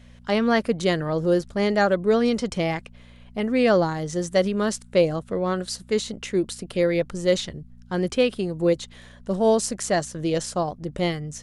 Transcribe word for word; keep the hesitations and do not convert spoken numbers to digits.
I am like a general who has planned out a brilliant attack and realizes that he must fail for want of sufficient troops to carry a position, on the taking of which the whole success of the assault depends.